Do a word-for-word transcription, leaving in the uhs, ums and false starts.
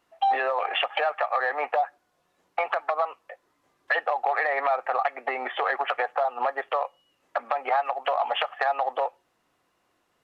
iyadoo shakhsiyaadka hogaamiinta inta badan cid ogol inay maarta lacag deymiso ay ku shaqeystaan ma jirto bangi ha noqdo ama shakhsi ha noqdo